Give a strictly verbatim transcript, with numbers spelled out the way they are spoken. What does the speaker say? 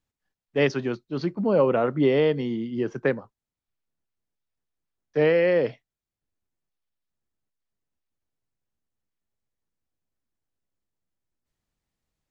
De eso, yo, yo soy como de obrar bien y, y ese tema. Sí,